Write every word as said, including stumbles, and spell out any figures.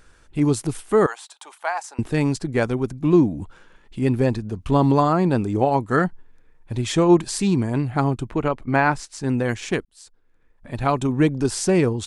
He was the first to fasten things together with glue. He invented the plumb line and the auger, and he showed seamen how to put up masts in their ships, and how to rig the sails